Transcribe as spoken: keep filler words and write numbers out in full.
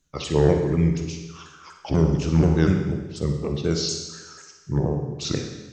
Así van a ocurrir muchos, como muchos moviendo, o sea, entonces, no sé.